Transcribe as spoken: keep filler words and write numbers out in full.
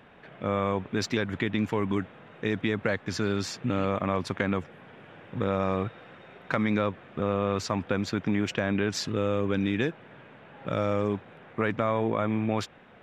uh, basically advocating for good A P I practices uh, and also kind of uh, coming up uh, sometimes with new standards uh, when needed. Uh, right now, I'm most